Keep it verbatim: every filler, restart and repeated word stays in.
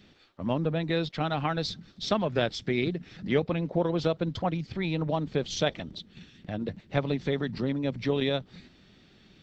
Ramon Dominguez trying to harness some of that speed. The opening quarter was up in twenty-three and one-fifth seconds. And heavily favored Dreaming of Julia